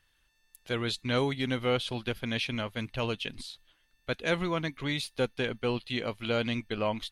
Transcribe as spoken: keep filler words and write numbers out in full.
There is no universal definition of intelligence, but everyone agrees that the ability of learning belongs